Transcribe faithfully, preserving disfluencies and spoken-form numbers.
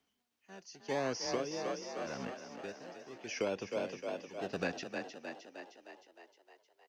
هرچی که از سایه از سرمه بهتر تو که شوهر تو فرد فرد دو تا بچه بچه بچه بچه بچه بچه